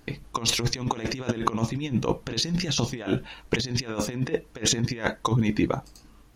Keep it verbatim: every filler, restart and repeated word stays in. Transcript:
construcción colectiva del conocimiento, presencia social, presencia docente, presencia cognitiva.